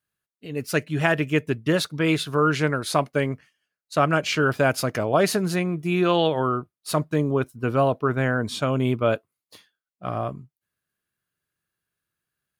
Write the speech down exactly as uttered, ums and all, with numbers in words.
and it's like you had to get the disc-based version or something. So I'm not sure if that's like a licensing deal or something with the developer there and Sony, but um,